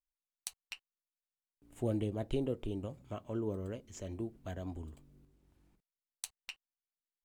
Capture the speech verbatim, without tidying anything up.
Fuonde matindo tindo ma oluorore e sanduk marambulu.